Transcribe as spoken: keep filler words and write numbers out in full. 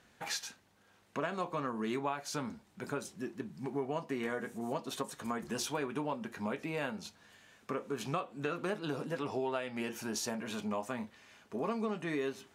But I'm not going to re-wax them because the, the, we want the air, to, we want the stuff to come out this way. We don't want it to come out the ends. But there's not the little, little hole I made for the centres is nothing. But what I'm going to do is